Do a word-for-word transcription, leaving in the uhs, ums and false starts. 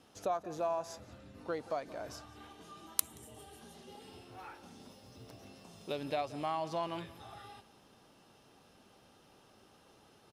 Stock is awesome. Great bike, guys. eleven thousand miles on them.